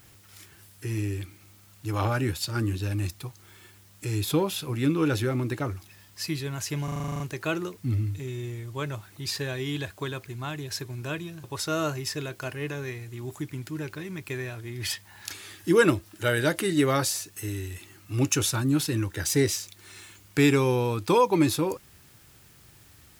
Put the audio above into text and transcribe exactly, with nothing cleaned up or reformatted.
Eh, llevas varios años ya en esto. Eh, sos oriundo de la ciudad de Monte Carlo. Sí, yo nací en Monte Carlo. Uh-huh. eh, bueno, hice ahí la escuela primaria, secundaria. Posadas, hice la carrera de dibujo y pintura acá y me quedé a vivir. Y bueno, la verdad que llevas eh, muchos años en lo que haces, pero todo comenzó